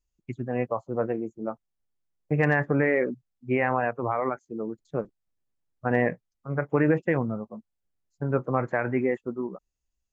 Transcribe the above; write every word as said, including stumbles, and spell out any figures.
কিছুদিন আগে কক্সবাজার গেছিলাম। সেখানে আসলে গিয়ে আমার এত ভালো লাগছিল বুঝছো। মানে ওখানকার পরিবেশটাই অন্যরকম, সুন্দর, তোমার চারদিকে শুধু